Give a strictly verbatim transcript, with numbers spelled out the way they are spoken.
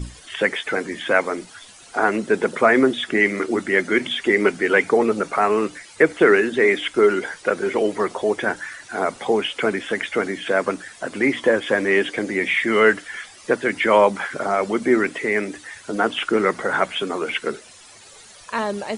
six twenty-seven. And the deployment scheme would be a good scheme. It'd be like going on the panel. If there is a school that is over quota uh, post twenty-six twenty-seven, at least S N As can be assured that their job uh, would be retained in that school or perhaps another school. Um, I